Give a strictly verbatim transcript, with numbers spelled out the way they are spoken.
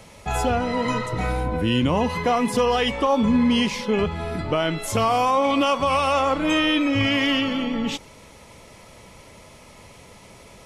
Wie noch ganz leicht um Michel, beim Zaun war ich nicht.